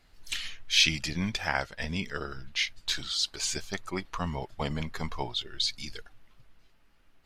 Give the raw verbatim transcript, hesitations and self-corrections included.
She didn't have any urge to specifically promote women composers either.